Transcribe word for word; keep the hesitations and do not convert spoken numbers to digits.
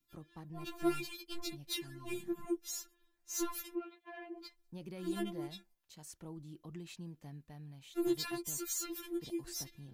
propadnete někam jinam. Někde jinde čas proudí odlišným tempem než tady a teď, kde ostatní